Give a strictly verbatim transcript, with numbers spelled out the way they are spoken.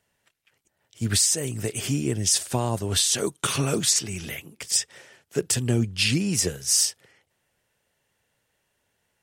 He was saying that he and his Father were so closely linked that to know Jesus